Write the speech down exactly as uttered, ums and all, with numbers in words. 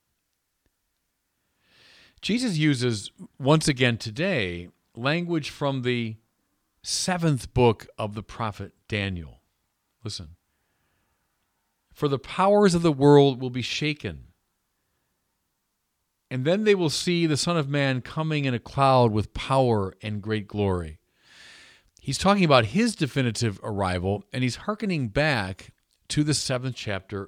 Jesus uses, once again today, language from the seventh book of the prophet Daniel. Listen. For the powers of the world will be shaken, and then they will see the Son of Man coming in a cloud with power and great glory. He's talking about his definitive arrival, and he's hearkening back to the seventh chapter